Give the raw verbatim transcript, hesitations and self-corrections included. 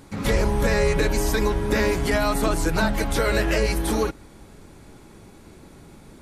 Getting paid every single day, yeah, I was hustling, I could turn an eighth to a